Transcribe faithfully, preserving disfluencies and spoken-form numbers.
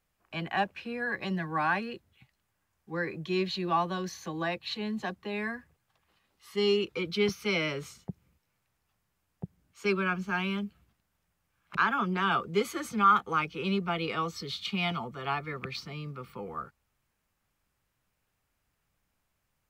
And up here in the right, where it gives you all those selections up there, see, it just says, see what I'm saying? I don't know. This is not like anybody else's channel that I've ever seen before.